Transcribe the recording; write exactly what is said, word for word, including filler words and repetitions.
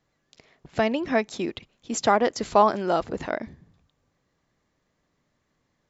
Finding her cute, he started to fall in love with her.